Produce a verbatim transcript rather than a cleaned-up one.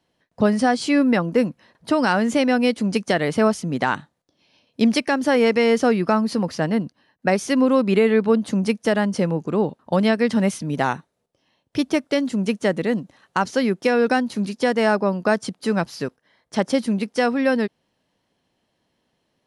권사 오십 명 등 총 구십삼 명의 중직자를 세웠습니다. 임직감사 예배에서 유광수 목사는 말씀으로 미래를 본 중직자란 제목으로 언약을 전했습니다. 피택된 중직자들은 앞서 육 개월간 중직자 대학원과 집중합숙, 자체 중직자 훈련을